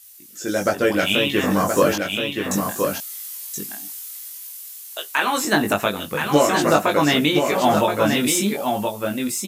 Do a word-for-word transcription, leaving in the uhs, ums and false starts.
C'est la bataille de la fin qui est vraiment poche. La fin qui est vraiment poche. Allons-y dans les affaires qu'on n'a pas aimées. Bon, si on a des affaires qu'on a aimées et qu'on va revenir aussi, on va revenir aussi.